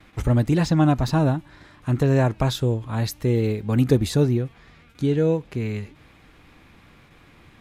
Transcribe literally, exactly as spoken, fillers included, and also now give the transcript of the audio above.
Os prometí la semana pasada, antes de dar paso a este bonito episodio, quiero que